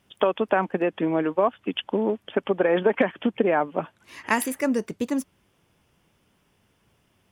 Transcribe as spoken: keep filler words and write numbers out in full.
защото там, където има любов, всичко се подрежда както трябва. Аз искам да те питам,